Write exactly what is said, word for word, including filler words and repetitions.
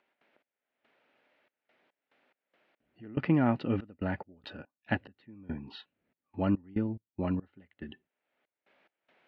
You're looking out over the black water at the two moons, one real, one reflected.